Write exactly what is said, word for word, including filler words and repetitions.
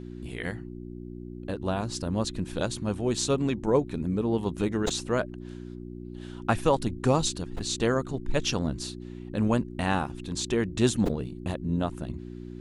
Here? At last, I must confess, my voice suddenly broke in the middle of a vigorous threat. I felt a gust of hysterical petulance and went aft and stared dismally at nothing.